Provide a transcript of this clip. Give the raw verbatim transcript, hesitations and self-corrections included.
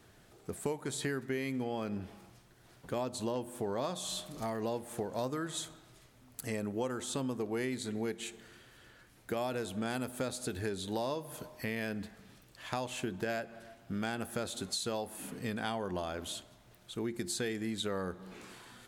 The focus here being on God's love for us, our love for others, and what are some of the ways in which God has manifested his love, and how should that manifest itself in our lives. So we could say these are